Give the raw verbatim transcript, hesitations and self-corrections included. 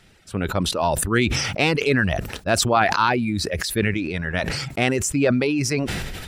when it comes to all three, and internet. That's why I use Xfinity Internet, and it's the amazing